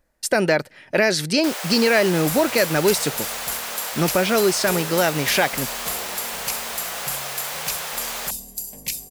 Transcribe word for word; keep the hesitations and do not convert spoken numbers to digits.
Стандарт. Раз в день генеральная уборка одного из цехов. Но, пожалуй, самый главный шаг на